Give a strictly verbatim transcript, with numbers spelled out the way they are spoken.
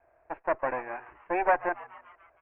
सस्ता पड़ेगा। सही बात है।